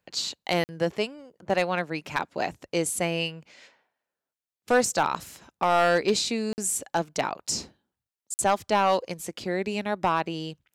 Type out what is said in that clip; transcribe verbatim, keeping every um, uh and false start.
much. And the thing that I want to recap with is saying, first off, our issues of doubt, self-doubt, insecurity in our body,